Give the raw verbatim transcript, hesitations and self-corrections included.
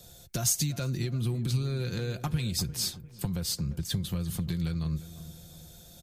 dass die dann eben so ein bisschen äh, abhängig sind vom Westen, beziehungsweise von den Ländern.